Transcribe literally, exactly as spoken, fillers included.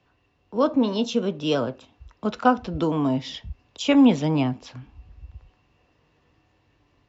Вот мне нечего делать. Вот как ты думаешь, чем мне заняться?